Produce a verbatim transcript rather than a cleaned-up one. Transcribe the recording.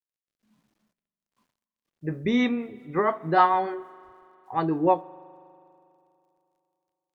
The beam dropped down on the walk.